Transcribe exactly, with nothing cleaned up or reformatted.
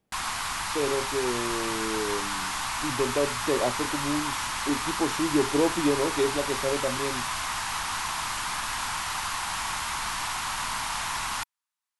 pero que intenta hacer como un equipo suyo propio, ¿no? Que es la que sabe también